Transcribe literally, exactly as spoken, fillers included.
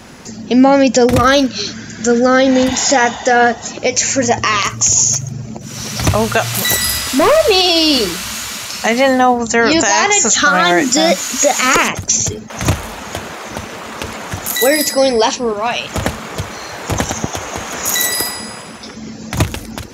Hey, Mommy, the line, the line means that the it's for the axe. Oh God, Mommy! I didn't know there was the axe. You gotta time right the the axe. Whether it's going left or right.